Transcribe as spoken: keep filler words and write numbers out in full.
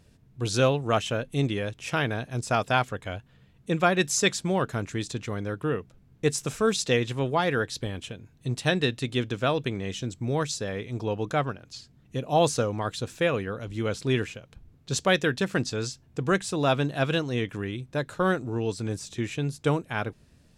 Brazil, Russia, India, China, and South Africa invited six more countries to join their group. It's the first stage of a wider expansion, intended to give developing nations more say in global governance. It also marks a failure of U S leadership. Despite their differences, the BRICS eleven evidently agree that current rules and institutions don't adequately